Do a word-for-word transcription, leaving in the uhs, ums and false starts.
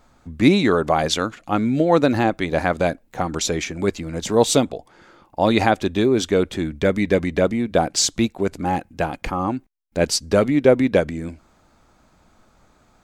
be your advisor, I'm more than happy to have that conversation with you. And it's real simple. All you have to do is go to w w w dot speak with matt dot com. That's w w w